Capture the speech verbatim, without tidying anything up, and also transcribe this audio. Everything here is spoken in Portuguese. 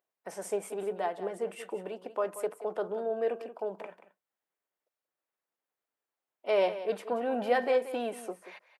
essa sensibilidade, mas eu descobri que pode ser por conta do número que compra. É, eu descobri um dia desse isso.